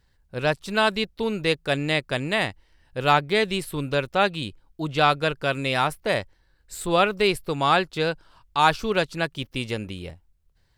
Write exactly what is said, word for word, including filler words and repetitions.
रचना दी धुन दे कन्नै-कन्नै रागै दी सुंदरता गी उजागर करने आस्तै स्वर दे इस्तेमाल च आशुरचना कीती जंदी ऐ।